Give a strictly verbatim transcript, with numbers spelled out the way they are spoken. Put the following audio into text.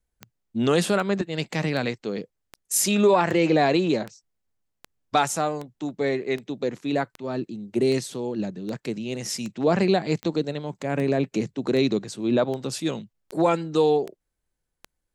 no es solamente tienes que arreglar esto, es si lo arreglarías basado en tu, per, en tu perfil actual, ingreso, las deudas que tienes, si tú arreglas esto que tenemos que arreglar, que es tu crédito, que es subir la puntuación, cuando